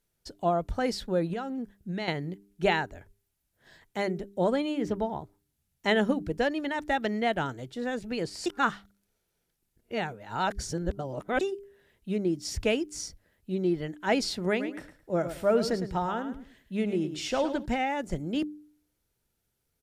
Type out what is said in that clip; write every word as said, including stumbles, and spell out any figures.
are a place where young men gather. And all they need is a ball and a hoop. It doesn't even have to have a net on it. It just has to be a sika. Yeah, ox in the middle. You need skates. You need an ice rink, rink or a frozen, frozen pond. pond. You, you need, need shoulder pads and knee